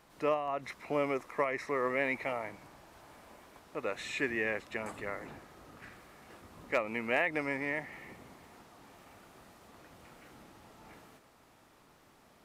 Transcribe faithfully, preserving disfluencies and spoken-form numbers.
Dodge, Plymouth, Chrysler of any kind. What a shitty ass junkyard. Got a new Magnum in here.